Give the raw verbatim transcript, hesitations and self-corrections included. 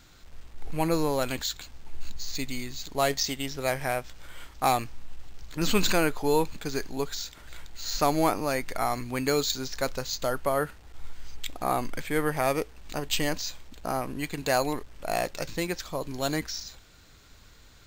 one of the Linux C Ds, live C Ds that I have. Um, this one's kind of cool because it looks somewhat like um, Windows, because it's got the start bar. Um, if you ever have it, have a chance, um, you can download it at, I think it's called Linux